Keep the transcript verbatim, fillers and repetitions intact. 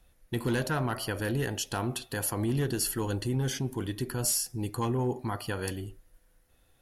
Nicoletta Machiavelli entstammt der Familie des florentinischen Politikers Niccolò Machiavelli.